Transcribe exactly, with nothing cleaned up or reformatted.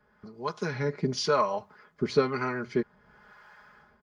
What the heck can sell for seven hundred fifty?